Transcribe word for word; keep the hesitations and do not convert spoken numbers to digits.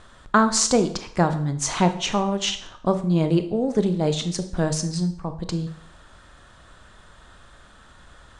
Our state governments have charge of nearly all the relations of persons and property.